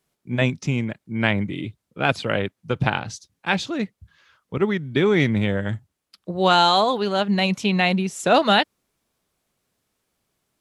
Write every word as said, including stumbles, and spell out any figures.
nineteen ninety. That's right. The past. Ashley, what are we doing here? Well, we love nineteen ninety so much.